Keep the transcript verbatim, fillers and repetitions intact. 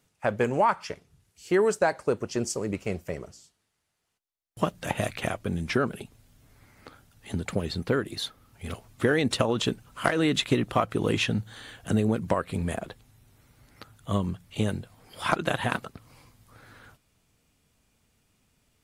have been watching. Here was that clip, which instantly became famous. What the heck happened in Germany in the twenties and thirties? You know, very intelligent, highly educated population, and they went barking mad. Um, and how did that happen?